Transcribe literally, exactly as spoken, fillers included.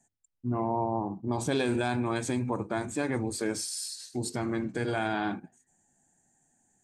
no, no se les da, ¿no? Esa importancia que pues es justamente la,